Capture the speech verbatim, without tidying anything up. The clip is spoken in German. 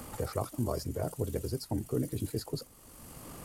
Nach der Schlacht am Weißen Berg wurde der Besitz vom königlichen Fiskus